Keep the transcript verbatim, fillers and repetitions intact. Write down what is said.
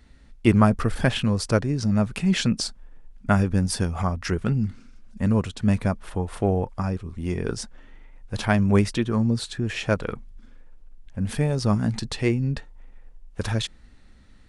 In my professional studies and avocations, I have been so hard-driven, in order to make up for four idle years, that time wasted almost to a shadow, and fears are entertained that I